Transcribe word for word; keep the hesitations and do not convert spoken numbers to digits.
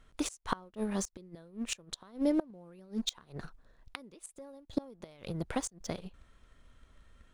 This powder has been known from time immemorial in China, and is still employed there in the present day.